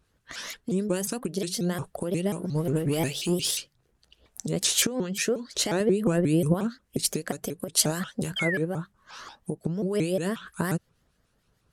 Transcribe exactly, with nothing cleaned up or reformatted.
nimbaasa kugira eki naakukorera omu biro byahise. Nyakicuncu kyabihwabihwa ekiteekateeko kya Nyakabeba okumuweerera